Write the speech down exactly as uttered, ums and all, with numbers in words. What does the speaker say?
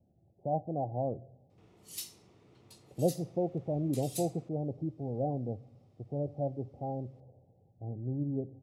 Soften our hearts. Let's just focus on you. Don't focus on the people around us. Just let's have this time of immediate